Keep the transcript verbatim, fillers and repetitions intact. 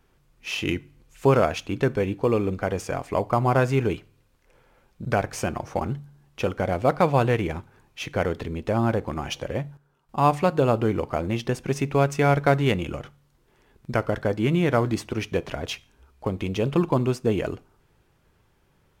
și fără a ști de pericolul în care se aflau camarazii lui. Dar Xenofon, cel care avea cavaleria și care o trimitea în recunoaștere, a aflat de la doi localnici despre situația arcadienilor. Dacă arcadienii erau distruși de traci, contingentul condus de el